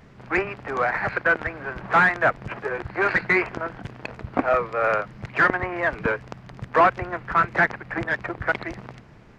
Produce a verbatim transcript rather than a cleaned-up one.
We do a half a dozen things and signed up. The unification of, of uh, Germany and the broadening of contacts between our two countries.